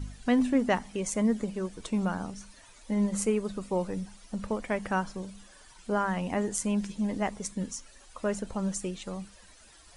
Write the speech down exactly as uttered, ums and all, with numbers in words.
When through that he ascended the hill for two miles, and then the sea was before him, and Portray Castle, lying, as it seemed to him at that distance, close upon the seashore.